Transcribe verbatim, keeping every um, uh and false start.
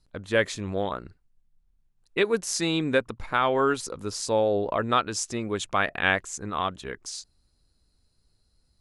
Objection one. It would seem that the powers of the soul are not distinguished by acts and objects.